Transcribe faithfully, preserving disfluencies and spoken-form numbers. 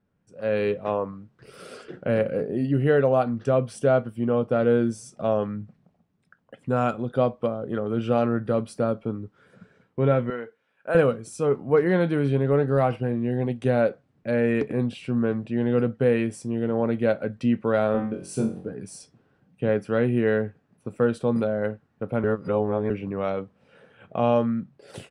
a um a, you hear it a lot in dubstep, if you know what that is. Um if not, look up uh, you know, the genre dubstep and whatever. Anyways, so what you're gonna do is you're gonna go to GarageBand and you're gonna get a instrument. You're gonna go to bass and you're gonna want to get a deep round synth bass. Okay, it's right here. It's the first one there, depending on the version you have. Um